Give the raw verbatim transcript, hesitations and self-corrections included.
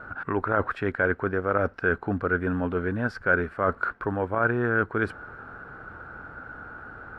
lucra cu cei care cu adevărat cumpără vin moldovenesc, care fac promovare corespunzătoare